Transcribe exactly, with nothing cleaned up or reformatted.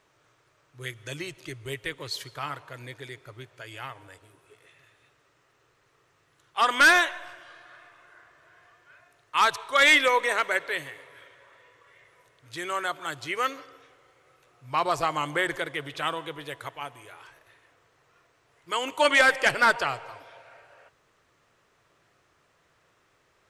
वो एक दलित के बेटे को स्वीकार करने के लिए कभी तैयार नहीं हुए। और मैं आज कई लोग यहां बैठे हैं जिन्होंने अपना जीवन बाबा साहब आंबेडकर के विचारों के पीछे खपा दिया है। मैं उनको भी आज कहना चाहता हूं,